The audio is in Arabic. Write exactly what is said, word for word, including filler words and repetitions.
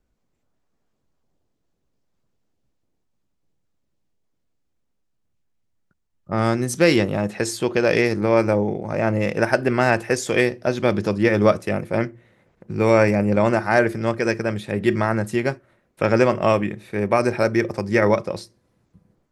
آه نسبيا يعني تحسه كده ايه اللي هو لو يعني الى حد ما هتحسه ايه اشبه بتضييع الوقت يعني فاهم. اللي هو يعني لو انا عارف ان هو كده كده مش هيجيب معاه نتيجة، فغالبا اه بي في بعض الحالات بيبقى تضييع وقت اصلا.